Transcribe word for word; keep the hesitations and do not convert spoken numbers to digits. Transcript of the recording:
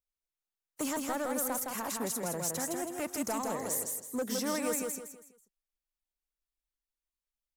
They have buttery soft cashmere sweaters starting at fifty dollars. Luxurious